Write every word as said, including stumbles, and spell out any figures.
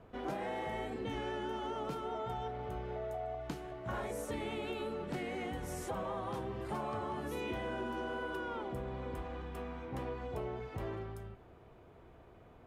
Brand new, I sing this song 'cause you.